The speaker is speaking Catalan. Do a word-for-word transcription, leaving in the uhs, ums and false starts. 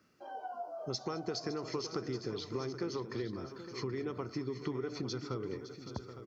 Les plantes tenen flors petites, blanques o crema, florint a partir d'octubre fins a febrer.